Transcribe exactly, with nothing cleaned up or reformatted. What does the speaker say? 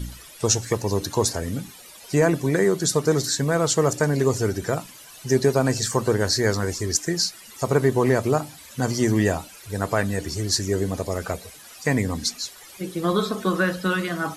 τόσο πιο αποδοτικός θα είμαι. Και η άλλη που λέει ότι στο τέλος της ημέρας όλα αυτά είναι λίγο θεωρητικά, διότι όταν έχεις φόρτο εργασίας να διαχειριστείς, θα πρέπει πολύ απλά να βγει η δουλειά για να πάει μια επιχείρηση δύο βήματα παρακάτω. Ποια είναι η γνώμη σας? Ξεκινώντας από το δεύτερο, για να